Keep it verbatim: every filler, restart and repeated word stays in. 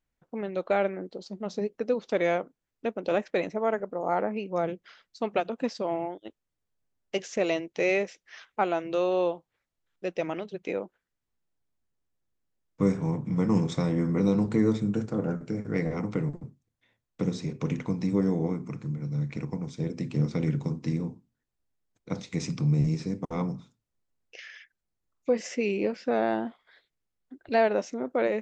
comiendo carne, entonces no sé qué te gustaría de pronto la experiencia para que probaras. Igual son platos que son excelentes hablando de tema nutritivo. Pues o- bueno, o sea, yo en verdad nunca he ido a un restaurante vegano, pero, pero si es por ir contigo yo voy, porque en verdad quiero conocerte y quiero salir contigo. Así que si tú me dices, vamos. Pues sí, o sea, la verdad sí me parece.